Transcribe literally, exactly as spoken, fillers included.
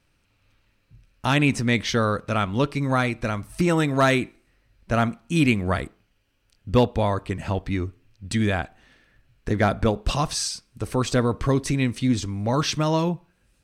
I need to make sure that I'm looking right, that I'm feeling right, that I'm eating right. Built Bar can help you do that. They've got Built Puffs, the first ever protein-infused marshmallow